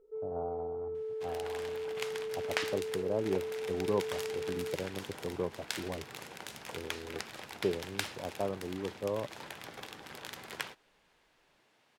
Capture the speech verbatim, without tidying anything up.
a, a, a Capital Federal y es Europa, es literalmente es Europa, es igual. Eh, te venís acá donde vivo yo,